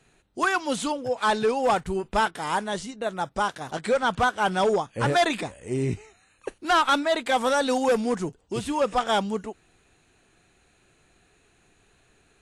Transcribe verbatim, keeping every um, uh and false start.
Huyo mzungu aliua tu paka, ana shida na paka. Akiona paka anaua. Amerika. Na Amerika afadhali uwe mtu, usiue paka ya mtu.